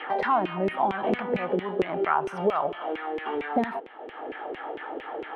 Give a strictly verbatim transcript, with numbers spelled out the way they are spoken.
at home, move on and compare the wood burn brass as well. Now,